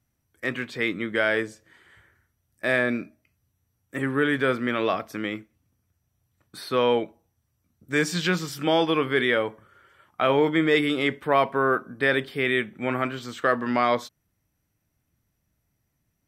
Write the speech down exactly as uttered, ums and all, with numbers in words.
entertain you guys, and it really does mean a lot to me. So this is just a small little video. I will be making a proper dedicated one hundred subscriber milestone